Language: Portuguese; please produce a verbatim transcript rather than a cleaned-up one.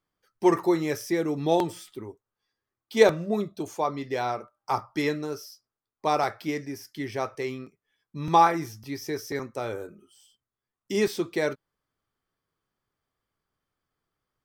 por conhecer o monstro, que é muito familiar apenas para aqueles que já têm mais de sessenta anos. Isso quer